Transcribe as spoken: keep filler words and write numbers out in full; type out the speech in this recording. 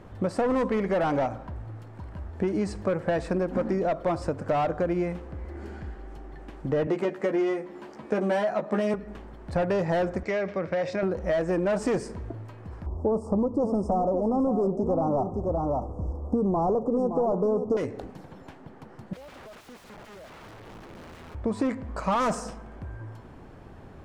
मैं सब नूं अपील करांगा भी इस प्रोफैशन के प्रति आपां सत्कार करिए, डेडिकेट करिए। तो मैं अपने साडे health care professional as a nurses वो समुचे संसार उन्होंने बेनती करांगा करांगा कि मालक ने तुहाडे उत्ते तुसी खास